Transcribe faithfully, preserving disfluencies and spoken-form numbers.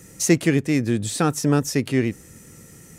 sécurité, du, du sentiment de sécurité.